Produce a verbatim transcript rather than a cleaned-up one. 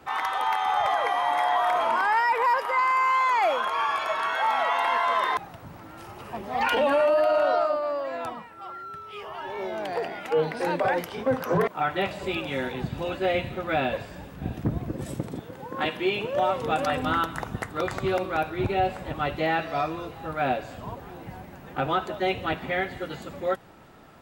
Our next senior is Jose Perez. I'm being walked by my mom, Rocio Rodriguez, and my dad, Raul Perez. I want to thank my parents for the support.